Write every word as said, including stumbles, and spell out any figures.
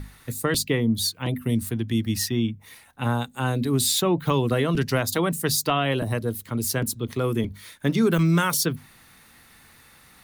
My first games anchoring for the B B C, uh, and it was so cold. I underdressed. I went for style ahead of kind of sensible clothing. And you had a massive